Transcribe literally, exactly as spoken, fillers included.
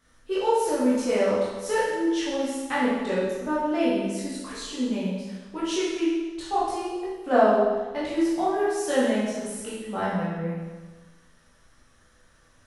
He also retailed certain choice anecdotes about ladies whose Christian names would should be Totty and Flo, and whose honoured surnames have escaped my memory.